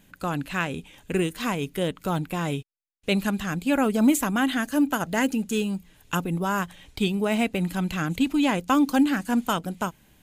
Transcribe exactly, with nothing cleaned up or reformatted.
ก่อนไข่หรือไข่เกิดก่อนไก่เป็นคำถามที่เรายังไม่สามารถหาคำตอบได้จริงๆเอาเป็นว่าทิ้งไว้ให้เป็นคำถามที่ผู้ใหญ่ต้องค้นหาคำตอบกันต่อ